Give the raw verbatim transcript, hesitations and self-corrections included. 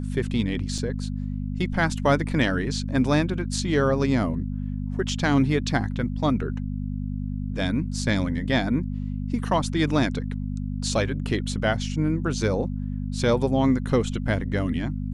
fifteen eighty-six, he passed by the Canaries and landed at Sierra Leone, which town he attacked and plundered. Then, sailing again, he crossed the Atlantic, sighted Cape Sebastian in Brazil, sailed along the coast of Patagonia,